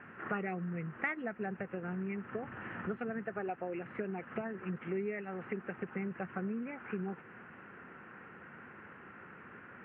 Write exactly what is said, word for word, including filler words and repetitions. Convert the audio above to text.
para aumentar la planta de tratamiento, no solamente para la población actual, incluida las doscientas setenta familias, sino